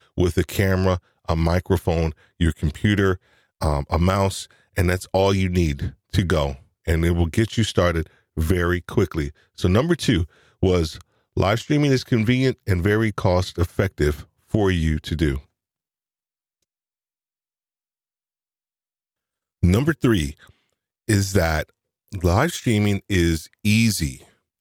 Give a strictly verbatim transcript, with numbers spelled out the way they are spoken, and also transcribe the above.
with a camera, a microphone, your computer, um, a mouse, and that's all you need to go. And it will get you started very quickly. So number two was live streaming is convenient and very cost effective for you to do. Number three is that live streaming is easy.